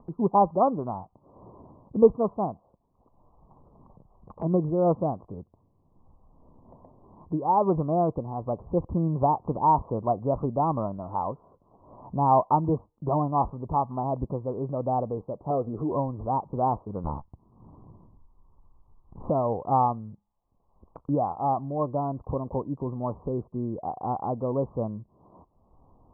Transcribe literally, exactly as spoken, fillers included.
who has guns or not. It makes no sense. It makes zero sense, dude. The average American has like fifteen vats of acid like Jeffrey Dahmer in their house. Now, I'm just going off of the top of my head because there is no database that tells you who owns vats of acid or not. So, um, yeah, uh, more guns, quote-unquote, equals more safety. I, I, I go, listen,